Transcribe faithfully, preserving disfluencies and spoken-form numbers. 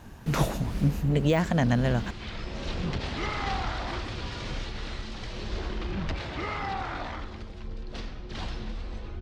โอ้โหนึกยากขนาดนั้นเลยเหรอ